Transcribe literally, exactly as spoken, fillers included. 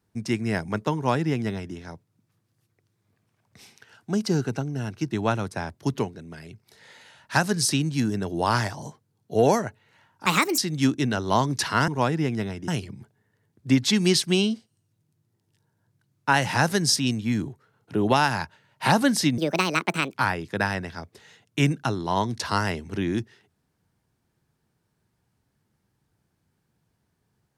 จริงๆเนี่ยมันต้องร้อยเรียงยังไงดีครับไม่เจอกันตั้งนานคิดดูว่าเราจะพูดตรงกันไหม Haven't seen you in a while or I haven't seen you in a long time ร้อยเรียงยังไงดี Did you miss me I haven't seen you หรือว่า haven't seen you ก็ได้ละประธาน I ก็ได้นะครับ in a long time หรือ